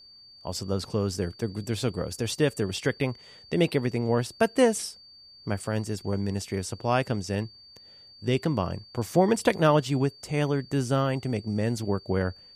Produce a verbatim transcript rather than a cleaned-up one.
Also, those clothes, they're, they're, they're so gross. They're stiff, they're restricting, they make everything worse. But this, my friends, is where Ministry of Supply comes in. They combine performance technology with tailored design to make men's workwear